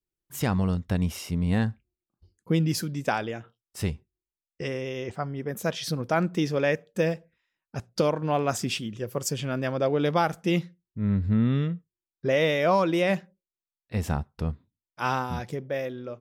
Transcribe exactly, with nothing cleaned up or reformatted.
Siamo lontanissimi, eh? Quindi Sud Italia? Sì. E fammi pensare, ci sono tante isolette attorno alla Sicilia, forse ce ne andiamo da quelle parti? Mm-hmm. Le Eolie? Esatto. Ah, che bello.